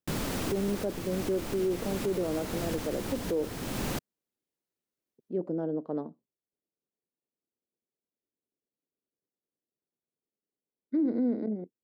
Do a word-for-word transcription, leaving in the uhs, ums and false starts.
睡眠かつ勉強っていう関係ではなくなるから、ちょっと良くなるのかな。うんうんうん。